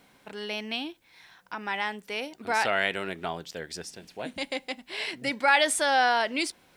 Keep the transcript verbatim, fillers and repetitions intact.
Marlene, Amarante. Brought... I'm sorry, I don't acknowledge their existence. What? They brought us a news